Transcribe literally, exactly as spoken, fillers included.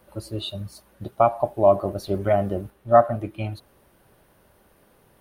acquisitions, the PopCap logo was rebranded, dropping the game's